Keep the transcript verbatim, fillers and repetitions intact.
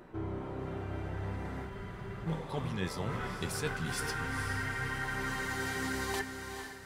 Combinaison et setlist.